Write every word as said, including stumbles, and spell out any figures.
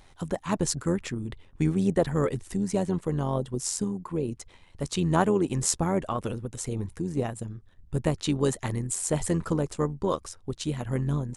Of the Abbess Gertrude, we read that her enthusiasm for knowledge was so great that she not only inspired others with the same enthusiasm, but that she was an incessant collector of books, which she had her nuns